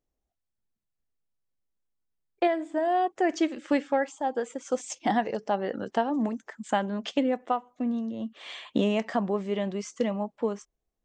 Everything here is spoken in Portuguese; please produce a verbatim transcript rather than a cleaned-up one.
Exato, eu tive fui forçada a ser sociável, eu estava eu estava muito cansada, não queria papo com ninguém, e aí acabou virando o extremo oposto.